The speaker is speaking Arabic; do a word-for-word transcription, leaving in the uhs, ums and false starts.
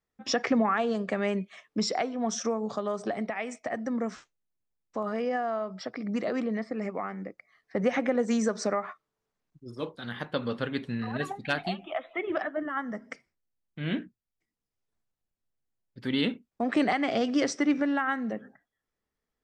بشكل معين كمان، مش اي مشروع وخلاص، لا انت عايز تقدم رفاهية بشكل كبير قوي للناس اللي هيبقوا عندك. فدي حاجة لذيذة بصراحة. بالظبط، انا حتى بتارجت ان او انا الناس ممكن بتاعتي. اجي اشتري بقى فيلا عندك. امم بتقولي ايه؟ ممكن انا اجي اشتري فيلا عندك.